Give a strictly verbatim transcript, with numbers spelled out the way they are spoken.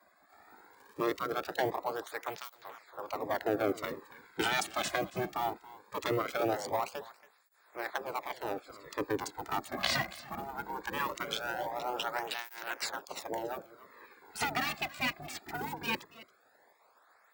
No i tak zaczepiłem propozycję koncertu, żeby tego było jak najwięcej. Że jest poświętny, to tutaj może się do nas zgłosić. No i chętnie zapraszam wszystkich chętnych do współpracy. Sporo nowego materiału, także uważam, że będzie lepsze, to co będzie. Zagrajcie przy jakimś klubie,